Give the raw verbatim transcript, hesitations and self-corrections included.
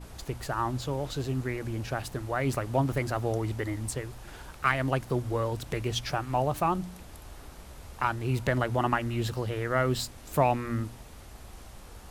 sound sources in really interesting ways. Like, one of the things I've always been into, I am like the world's biggest Trent Moller fan, and he's been like one of my musical heroes from